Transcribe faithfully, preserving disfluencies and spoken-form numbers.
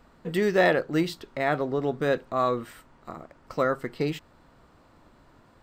do that, at least add a little bit of uh, clarification.